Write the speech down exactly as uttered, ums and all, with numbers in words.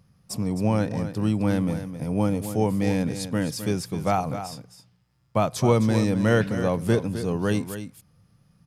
Approximately one in three women and one in four men experience physical violence. About twelve million Americans are victims of rape.